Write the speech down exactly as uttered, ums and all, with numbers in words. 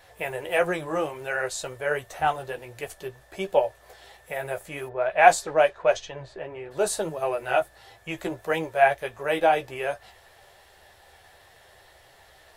And in every room, there are some very talented and gifted people. And if you uh, ask the right questions and you listen well enough, you can bring back a great idea